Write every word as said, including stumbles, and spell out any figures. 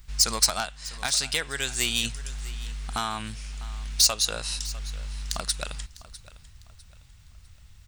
So it looks like that. Actually, get rid of the um, subsurf. Looks better.